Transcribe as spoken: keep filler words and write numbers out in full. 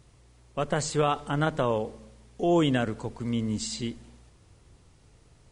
私はあなたを大いなる国民にし、